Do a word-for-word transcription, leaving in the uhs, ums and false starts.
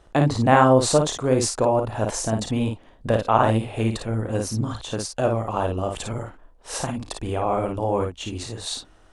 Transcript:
And now such grace God hath sent me, that I hate her as much as ever I loved her. Thanked be our Lord Jesus.